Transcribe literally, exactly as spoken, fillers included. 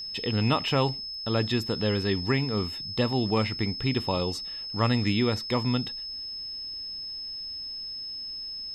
in a nutshell, alleges that there is a ring of devil-worshipping paedophiles running the U S government,